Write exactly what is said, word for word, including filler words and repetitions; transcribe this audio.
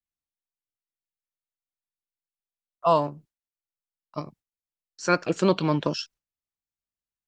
آه، آه، سنة ألفين وتمنتاشر.